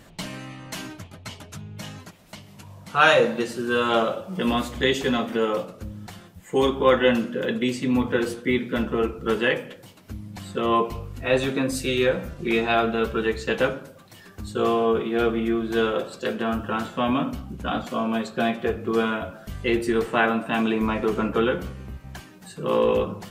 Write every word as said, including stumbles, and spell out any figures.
Hi, this is a demonstration of the four quadrant D C motor speed control project. So as you can see here, we have the project setup. So here we use a step down transformer. The transformer is connected to a eight zero five one family microcontroller. So